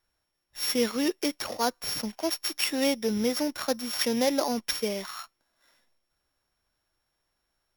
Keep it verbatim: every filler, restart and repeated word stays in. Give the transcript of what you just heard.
Ces rues étroites sont constituées de maisons traditionnelles en pierre.